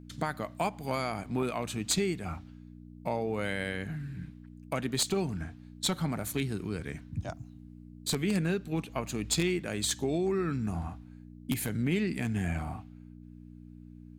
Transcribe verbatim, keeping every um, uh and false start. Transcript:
bare gør oprør mod autoriteter og, øh, og det bestående, så kommer der frihed ud af det. Ja. Så vi har nedbrudt autoriteter i skolen og i familierne og